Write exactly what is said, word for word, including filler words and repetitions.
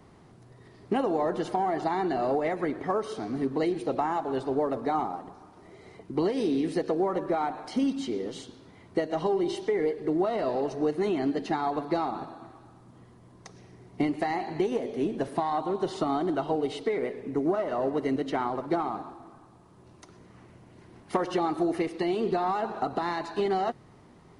In other words, as far as I know, every person who believes the Bible is the Word of God believes that the Word of God teaches that the Holy Spirit dwells within the child of God. In fact, deity, the Father, the Son, and the Holy Spirit dwell within the child of God. First John four fifteen, God abides in us